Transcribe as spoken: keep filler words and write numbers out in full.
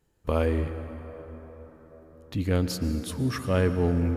bei die ganzen Zuschreibungen,